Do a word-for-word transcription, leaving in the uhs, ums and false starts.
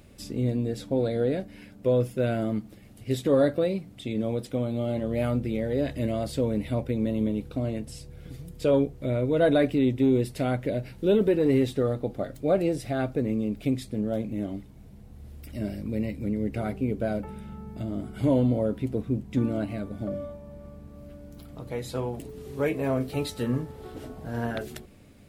in this whole area, both um, historically, so you know what's going on around the area, and also in helping many, many clients. So uh, what I'd like you to do is talk a little bit of the historical part. What is happening in Kingston right now uh, when, it, when you were talking about uh, home or people who do not have a home? Okay, so right now in Kingston, uh,